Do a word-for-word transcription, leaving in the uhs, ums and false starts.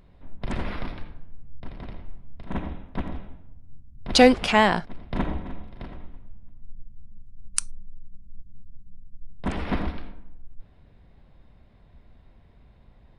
Don't care.